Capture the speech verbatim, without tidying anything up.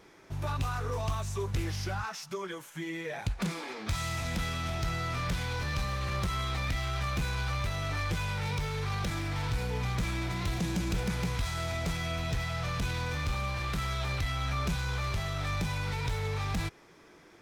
по морозу и жажду любви.